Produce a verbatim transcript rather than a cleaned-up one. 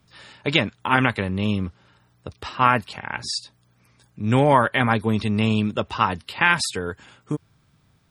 Again, I'm not going to name the podcast, nor am I going to name the podcaster who